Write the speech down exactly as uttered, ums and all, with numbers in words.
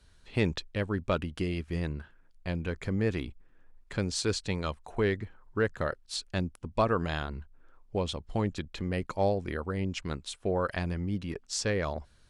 Hint, everybody gave in, and a committee consisting of Quigg, Rickarts, and the butterman was appointed to make all the arrangements for an immediate sale.